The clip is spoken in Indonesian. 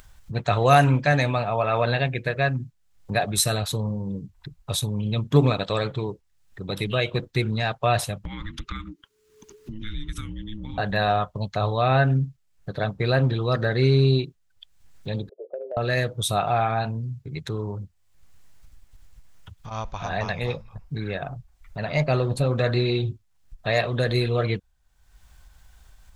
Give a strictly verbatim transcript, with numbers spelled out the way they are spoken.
pengetahuan kan emang awal-awalnya kan kita kan nggak bisa langsung langsung nyemplung lah kata orang tuh tiba-tiba ikut timnya apa siapa gitu kan. Jadi kita minimal ada pengetahuan, keterampilan di luar dari yang dibutuhkan oleh perusahaan begitu. Ah, Nah, paham, paham, enaknya paham. iya. Enaknya kalau misalnya udah di kayak udah di luar gitu